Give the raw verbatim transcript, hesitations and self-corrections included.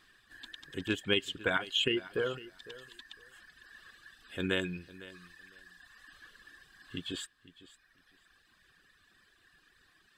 It just makes a back shape there. And then, and then you just, you just